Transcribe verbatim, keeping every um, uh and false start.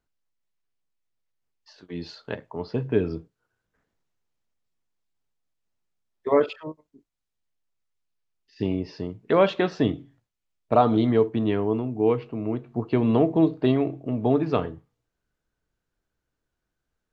Isso, isso. É, com certeza. Eu acho. Sim, sim. Eu acho que assim, pra mim, minha opinião, eu não gosto muito porque eu não con- tenho um bom design.